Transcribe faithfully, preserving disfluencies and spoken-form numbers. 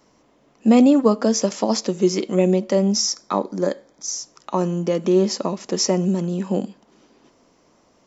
many workers are forced to visit remittance outlets on their days off to send money home